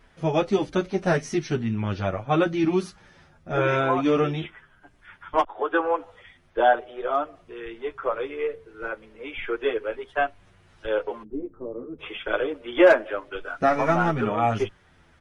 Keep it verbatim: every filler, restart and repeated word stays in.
اتفاقاتی افتاد که تکذیب شد این ماجرا. حالا دیروز یورونی ما خودمون در ایران یک کارهای زمینه‌ای شده ولی که عمده کارا رو کشورهای دیگه انجام دادن. دقیقاً همین رو عرض